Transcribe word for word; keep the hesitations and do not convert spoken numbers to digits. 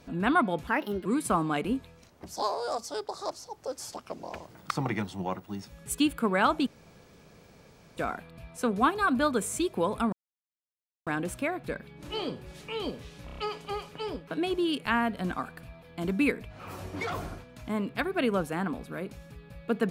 A memorable part in Bruce Almighty. Sorry, I seem to have something stuck in my eye. Somebody get him some water, please. Steve Carell became a star. So why not build a sequel around his character? Mm, mm, mm, mm, mm. But maybe add an arc and a beard. And everybody loves animals, right? But the